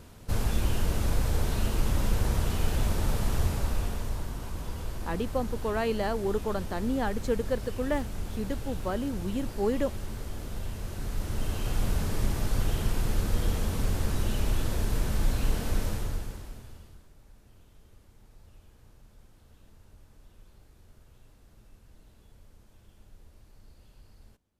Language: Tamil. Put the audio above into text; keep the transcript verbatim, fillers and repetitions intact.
அடிபம்பு குழாயில ஒரு குடம் தண்ணிய அடிச்சு எடுக்கிறதுக்குள்ள இடுப்பு வலி உயிர் போயிடும்.